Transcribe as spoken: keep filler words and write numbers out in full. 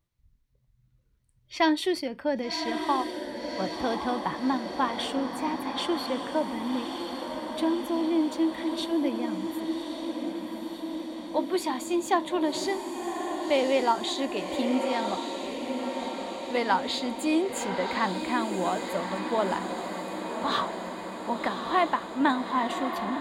上数学课的时候，我偷偷把漫画书夹在数学课本里，装作认真看书的样子。我不小心笑出了声，被魏老师给听见了。魏老师惊奇地看了看我，走了过来。不好，我赶快把漫画书从